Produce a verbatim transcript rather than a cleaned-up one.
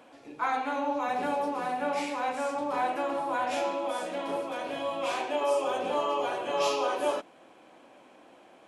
And I know, I know, I know, I know, I know, I know, I know, I know, I know, I know, I know, I know.